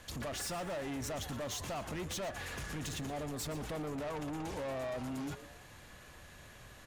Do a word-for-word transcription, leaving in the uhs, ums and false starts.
baš sada i zašto baš ta priča. Pričat ćemo naravno o svemu tome u, u, u